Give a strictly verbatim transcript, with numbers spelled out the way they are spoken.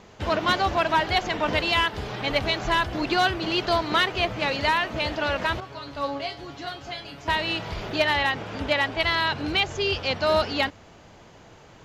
Formado por Valdés en portería, en defensa Puyol, Milito, Márquez y Vidal, centro del campo con Toureku, Johnson y Xavi, y en la delantera Messi, Eto'o y Antonio.